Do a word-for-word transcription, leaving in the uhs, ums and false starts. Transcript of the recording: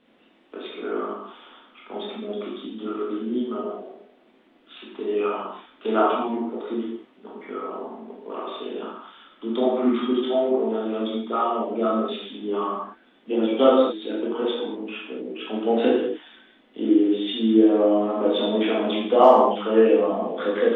parce que euh, je pense que bon, cette équipe de, de Nîmes, euh, c'était, euh, c'était largement mieux pour que lui. Donc, euh, donc voilà, c'est d'autant plus frustrant qu'on regarde les résultats, on regarde ce qui, euh, les résultats, c'est à peu près ce qu'on, ce qu'on pensait. Et si, euh, bah, si on avait fait un résultat, on serait, euh, on serait très